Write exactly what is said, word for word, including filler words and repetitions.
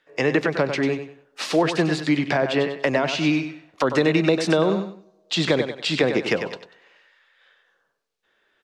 in a different country, forced in this beauty pageant, and now she, if her identity makes known, she's gonna, she's gonna get killed.